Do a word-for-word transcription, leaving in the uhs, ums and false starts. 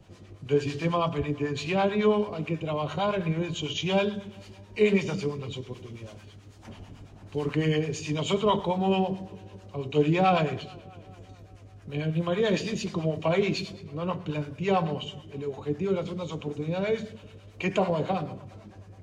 del sistema penitenciario, hay que trabajar a nivel social en estas segundas oportunidades. Porque si nosotros como autoridades, me animaría a decir si como país no nos planteamos el objetivo de las segundas oportunidades, ¿qué estamos dejando?